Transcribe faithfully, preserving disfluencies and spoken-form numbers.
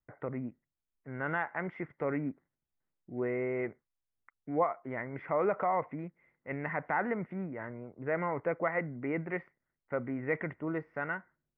الطريق، ان انا امشي في طريق و... و... يعني مش هقولك اقع فيه، ان هتعلم فيه. يعني زي ما قلت لك، واحد بيدرس فبيذاكر طول السنة،